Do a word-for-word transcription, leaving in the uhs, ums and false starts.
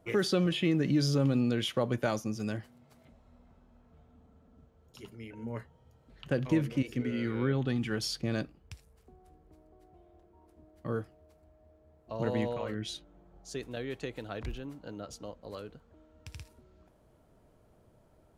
for some machine that uses them, and there's probably thousands in there. Give me more. That give oh, key can be uh... real dangerous, can it? Or whatever oh, you call yours. See, now you're taking hydrogen, and that's not allowed.